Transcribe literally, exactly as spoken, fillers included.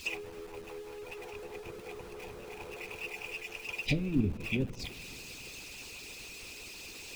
Hey, jetzt.